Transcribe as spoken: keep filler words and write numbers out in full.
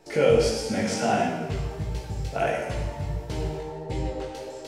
Coast next time. Bye.